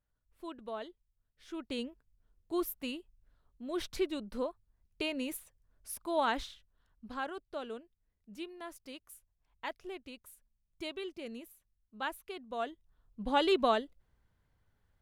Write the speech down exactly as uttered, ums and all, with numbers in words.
Football, shooting, কুস্তি, মুষ্ঠিযুদ্ধ, tennis, squash, ভারোত্তোলন, gymnastics, athletics, table tennis, basketball, volleyball.